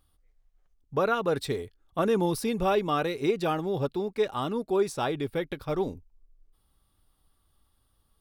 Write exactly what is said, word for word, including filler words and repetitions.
બરાબર છે અને મોહસીનભાઈ મારે એ જાણવું હતું કે આનું કોઈ સાઇડ ઇફેક્ટ ખરું?